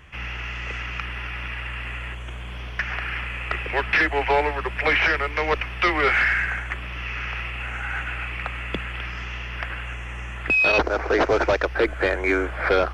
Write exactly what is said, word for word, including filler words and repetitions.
More cables all over the place here, and I know what to do with. Well, that place looks like a pig pen. You've uh,